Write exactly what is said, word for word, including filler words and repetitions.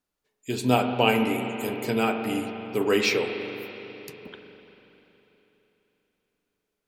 is not binding and cannot be the ratio.